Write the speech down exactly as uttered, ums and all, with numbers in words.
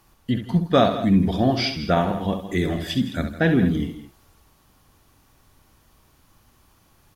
Il coupa une branche d'arbre et en fit un palonnier.